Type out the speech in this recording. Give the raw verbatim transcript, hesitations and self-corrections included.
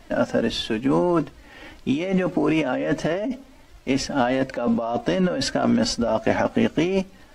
अथर सुजूद। ये जो पूरी आयत है, इस आयत का बातिन और इसका मिस्दाक़ हकीकी